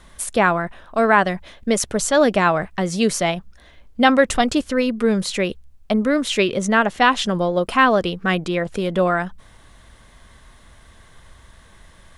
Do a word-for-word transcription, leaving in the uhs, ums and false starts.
Gower, or rather, Miss Priscilla Gower, as you say. Number twenty-three Broome Street. And Broome Street is not a fashionable locality, my dear Theodora.